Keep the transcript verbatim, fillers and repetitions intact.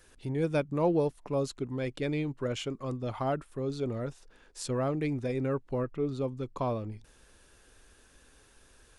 He knew that no wolf claws could make any impression on the hard frozen earth surrounding the inner portals of the colony.